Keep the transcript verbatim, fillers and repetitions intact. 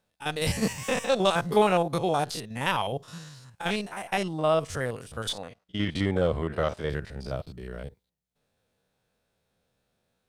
I mean, well, I'm going to go watch it now. I mean, I, I love trailers, personally. You do know who Darth Vader turns out to be, right?